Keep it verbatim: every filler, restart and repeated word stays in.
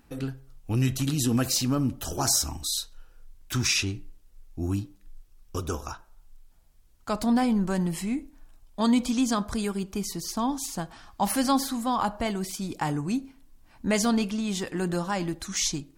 On utilise au maximum trois sens. Toucher, ouïe, odorat. Quand on a une bonne vue, on utilise en priorité ce sens, en faisant souvent appel aussi à l'ouïe, mais on néglige l'odorat et le toucher,